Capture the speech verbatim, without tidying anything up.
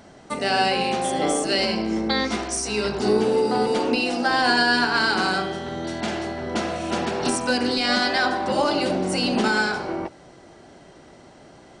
Dajte sve si odglumila, isprljana poljupcima.